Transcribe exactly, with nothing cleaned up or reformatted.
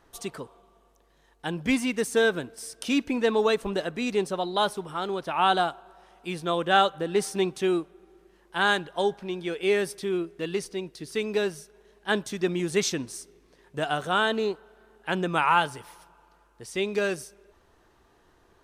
obstacle and busy the servants, keeping them away from the obedience of Allah subhanahu wa ta'ala, is no doubt the listening to and opening your ears to, the listening to singers and to the musicians, the aghani and the ma'azif, the singers